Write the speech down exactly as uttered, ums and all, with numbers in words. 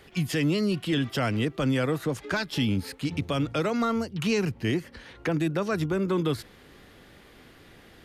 I cenieni kielczanie, pan Jarosław Kaczyński i pan Roman Giertych kandydować będą do